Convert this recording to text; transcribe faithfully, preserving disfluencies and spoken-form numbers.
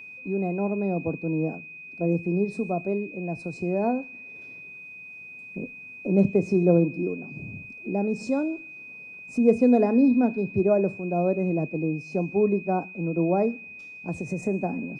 y una enorme oportunidad, redefinir su papel en la sociedad en este siglo veintiuno. La misión sigue siendo la misma que inspiró a los fundadores de la televisión pública en Uruguay hace sesenta años.